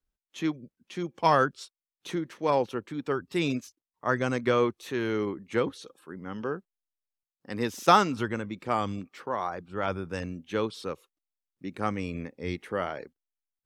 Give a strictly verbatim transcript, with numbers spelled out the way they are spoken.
two two parts, two twelfths or two thirteenths are going to go to Joseph, remember? And his sons are going to become tribes rather than Joseph becoming a tribe.